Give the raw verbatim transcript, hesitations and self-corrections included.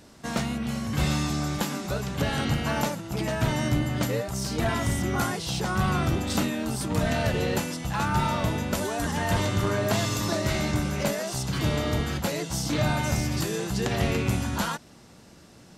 But then again, it's just my charm to sweat it out when everything is cool. It's just today.